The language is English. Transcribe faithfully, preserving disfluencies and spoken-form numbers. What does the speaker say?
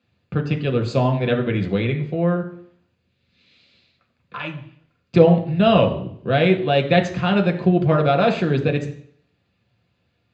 particular song that everybody's waiting for? I don't know, right? Like, that's kind of the cool part about Usher, is that it's